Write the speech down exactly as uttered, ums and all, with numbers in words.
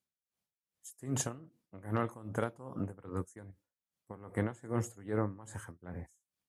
Stinson ganó el contrato de producción, por lo que no se construyeron más ejemplares.